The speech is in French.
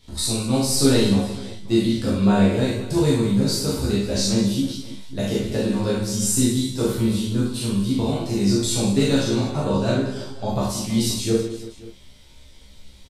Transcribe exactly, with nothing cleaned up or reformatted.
Pour son ensoleillement, des villes comme Malaga et Torremolinos t'offrent des plages magnifiques. La capitale de l'Andalousie, Séville, t'offre une vie nocturne vibrante et des options d'hébergement abordables, en particulier si tu optes